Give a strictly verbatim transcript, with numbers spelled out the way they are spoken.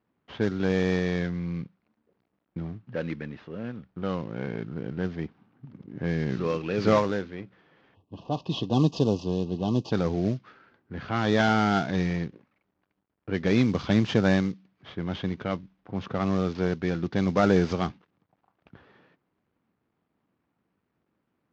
של... נו. דני בן ישראל? לא, לוי. זוהר לוי. זוהר לוי. נחשפתי שגם אצל הזה וגם אצל ההוא, לך היה רגעים בחיים שלהם, שמה שנקרא, כמו שקראנו לזה בילדותנו, בא לעזרה.